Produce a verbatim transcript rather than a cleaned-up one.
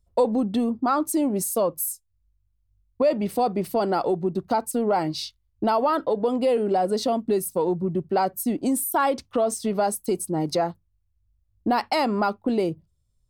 Obudu Mountain Resort, wey before before na Obudu Cattle Ranch, na one ogbonge relaxation place for Obudu Plateau inside Cross River State, Naija. Na M. Makule,